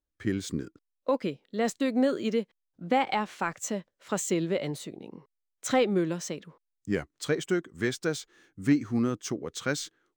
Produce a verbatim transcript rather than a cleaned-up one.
pilles ned. Okay, lad os dykke ned i det. Hvad er fakta fra selve ansøgningen? Tre møller, sagde du. Ja, tre styk Vestas V et hundrede toogtres